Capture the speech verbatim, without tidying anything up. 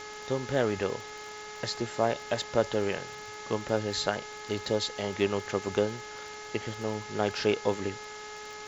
Domperidone, actified expectorant, glucocorticoid, Litus and gynotrofugin, ethanoic nitrate olive.